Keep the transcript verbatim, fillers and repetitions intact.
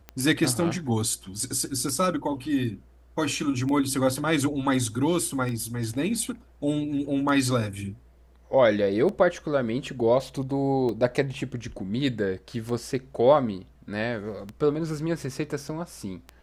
Dizer questão de Aham. gosto. Você sabe qual que, qual estilo de molho você gosta mais? Um mais grosso, mais, mais denso, ou um, um mais leve? Olha, eu particularmente gosto do daquele tipo de comida que você come, né? Pelo menos as minhas receitas são assim.